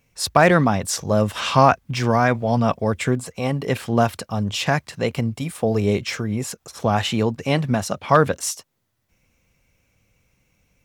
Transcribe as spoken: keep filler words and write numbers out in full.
Spider mites love hot, dry walnut orchards, and if left unchecked, they can defoliate trees, slash yield, and mess up harvest.